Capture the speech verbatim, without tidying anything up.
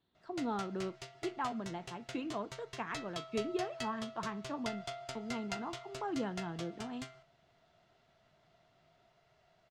Không ngờ được, biết đâu mình lại phải chuyển đổi tất cả, gọi là chuyển giới hoàn toàn cho mình. Một ngày nào đó không bao giờ ngờ được đâu em.